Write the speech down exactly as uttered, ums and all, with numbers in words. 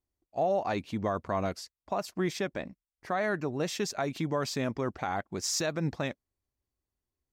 all I Q Bar products, plus free shipping. Try our delicious I Q Bar sampler pack with seven plant